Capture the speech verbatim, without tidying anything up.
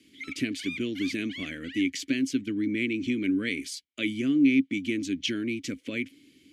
attempts to build his empire at the expense of the remaining human race, a young ape begins a journey to fight